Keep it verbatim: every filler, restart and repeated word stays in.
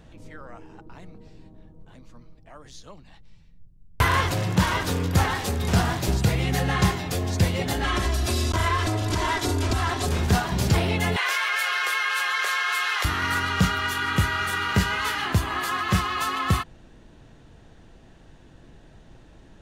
Vera, I'm... I'm from Arizona. Staying alive, staying alive. Staying alive.